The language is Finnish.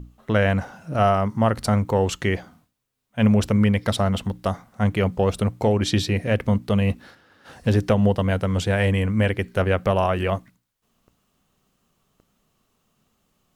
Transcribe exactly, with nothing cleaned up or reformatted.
Leen, ää, Mark Jankowski, en muista minnekä sainas, mutta hänkin on poistunut, Cody Sisi Edmontoniin, ja sitten on muutamia tämmöisiä ei niin merkittäviä pelaajia.